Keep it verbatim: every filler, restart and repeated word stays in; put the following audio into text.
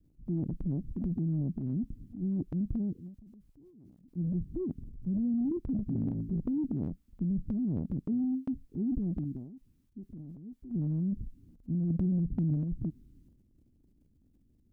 So it has to begin with you. You enter into the flow of the fruit. And you need to begin with the behavior, the Messiah, the only able leader who can raise the winds and redeem us from the